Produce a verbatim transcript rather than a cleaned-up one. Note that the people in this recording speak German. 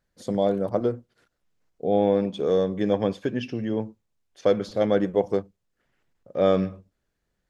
ganz normal in der Halle und ähm, gehe nochmal ins Fitnessstudio, zwei bis dreimal die Woche. Ähm,